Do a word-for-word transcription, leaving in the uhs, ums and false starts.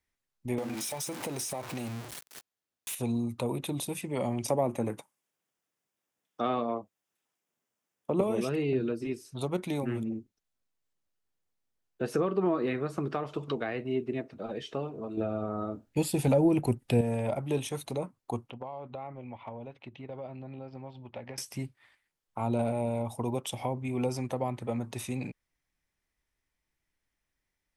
بيبقى من الساعة ستة للساعة اتنين. في التوقيت الصيفي بيبقى من سبعة لتلاتة. اه اه. فاللي طب هو والله قشطة يعني. لذيذ. ظابط لي يومي. مم. بس برضه ما- يعني مثلا بتعرف تخرج عادي، الدنيا بتبقى قشطة ولا؟ بص، في الأول كنت آه، قبل الشفت ده كنت بقعد أعمل محاولات كتيرة بقى إن أنا لازم أظبط أجازتي على خروجات صحابي، ولازم طبعا تبقى متفقين